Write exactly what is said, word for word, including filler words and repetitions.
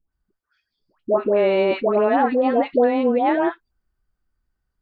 Porque por lo menos aquí en, después en Guyana,